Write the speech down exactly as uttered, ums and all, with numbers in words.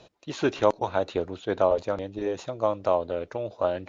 第四条过海铁路隧道将连接香港岛的中环